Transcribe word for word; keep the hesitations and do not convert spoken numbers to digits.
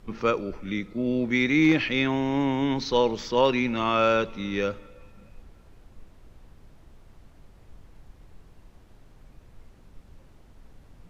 فأهلكوا بريح صرصر عاتية